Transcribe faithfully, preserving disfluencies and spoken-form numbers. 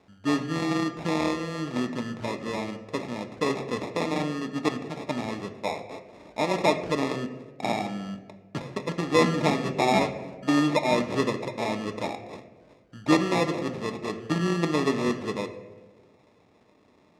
Disney things, you can put your own personal taste or feeling, you can customize your thoughts. Almost like putting, um, Rosie twenty-five, these are exhibits on your thoughts. Didn't know this existed, didn't even know the word exhibit.